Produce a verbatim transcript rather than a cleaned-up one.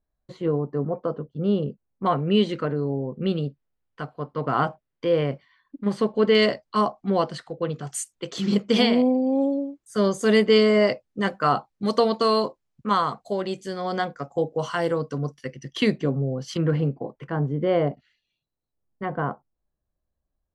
しようって思った時に、まあミュージカルを見に行ったことがあって、もうそこで、あ、もう私ここに立つって決めて、そう、それで、なんか、もともと、まあ、公立のなんか高校入ろうと思ってたけど、急遽もう進路変更って感じで、なんか、